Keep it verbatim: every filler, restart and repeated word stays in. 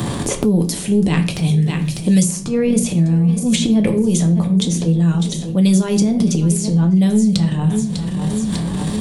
Thought flew back to him, back to the mysterious hero whom she had always unconsciously loved, when his identity was still unknown to her.